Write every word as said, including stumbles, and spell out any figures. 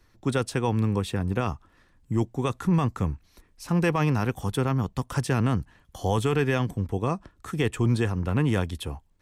욕구 자체가 없는 것이 아니라 욕구가 큰 만큼 상대방이 나를 거절하면 어떡하지 하는 거절에 대한 공포가 크게 존재한다는 이야기죠.